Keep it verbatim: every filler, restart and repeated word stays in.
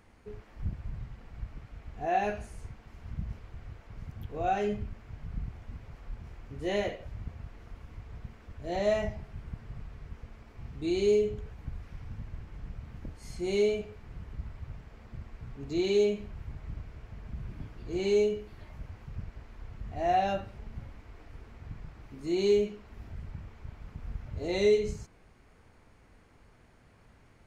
X, Y, Z, A, B, C, D, E, F, G, H,